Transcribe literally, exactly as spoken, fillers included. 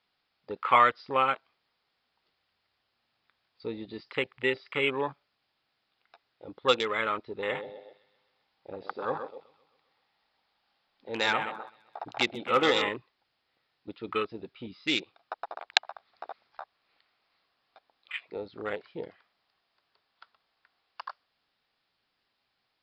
the card slot. So you just take this cable and plug it right onto there, as so. And now you get the other end, which will go to the P C. It goes right here.